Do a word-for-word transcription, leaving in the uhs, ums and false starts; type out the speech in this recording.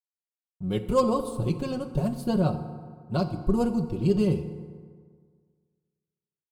మెట్రోలో సైకిళ్లను తేల్స్తారా? నాకిప్పటి వరకు తెలియదే.